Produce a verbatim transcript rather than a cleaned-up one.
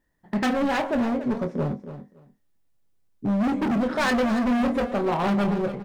أنا مش عارفة إن اسمه خسران. دي قاعدة عندهم لسه طلعوها دلوقتي.